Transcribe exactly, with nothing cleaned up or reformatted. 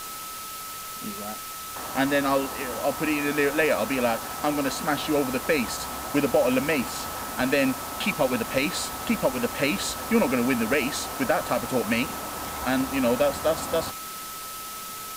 He's like, and then I'll I'll put it in a lyric later. I'll be like, I'm gonna smash you over the face with a bottle of mace, and then keep up with the pace, keep up with the pace. You're not gonna win the race with that type of talk, mate. And you know, that's that's that's.